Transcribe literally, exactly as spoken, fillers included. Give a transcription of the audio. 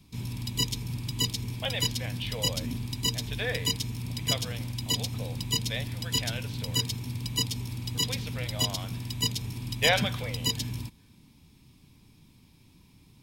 My name is Van Choi, and today we'll be covering a local Vancouver, Canada story. We're pleased to bring on Dan McQueen.